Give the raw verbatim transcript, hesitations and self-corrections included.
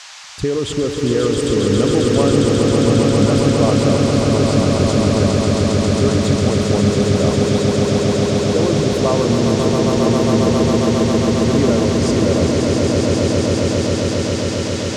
Taylor Swift Sierra's Tour, number one domestic box office, thirty-two point four million dollars. Village and Flower Moon. I don't see that.